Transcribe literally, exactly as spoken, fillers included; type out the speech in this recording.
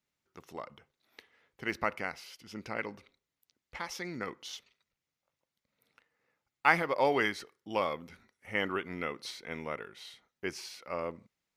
the flood. Today's podcast is entitled Passing Notes. I have always loved handwritten notes and letters. It's a